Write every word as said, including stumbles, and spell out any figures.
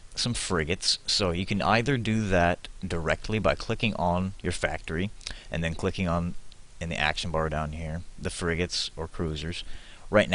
some frigates. So you can either do that directly by clicking on your factory and then clicking on in the action bar down here the frigates or cruisers.